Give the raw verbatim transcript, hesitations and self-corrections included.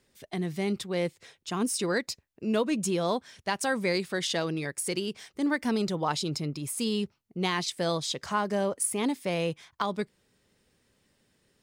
an event with Jon Stewart. No big deal. That's our very first show in New York City. Then we're coming to Washington, D C, Nashville, Chicago, Santa Fe, Albuquerque.